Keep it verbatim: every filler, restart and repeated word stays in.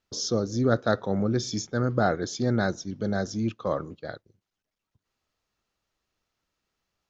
بازسازی و تکامل سیستم بررسی نظیر به نظیر کار می‌کردیم.